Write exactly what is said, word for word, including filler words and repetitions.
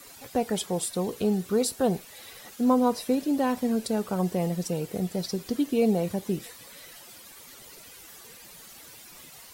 backpackers hostel in Brisbane. De man had veertien dagen in hotelquarantaine gezeten en testte drie keer negatief.